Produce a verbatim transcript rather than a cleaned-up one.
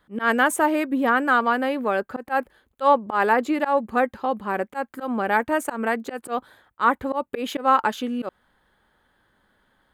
नानासाहेब ह्या नांवानय वळखतात तो बालाजीराव भट हो भारतांतलो मराठा साम्राज्याचो आठवो पेशवा आशिल्लो.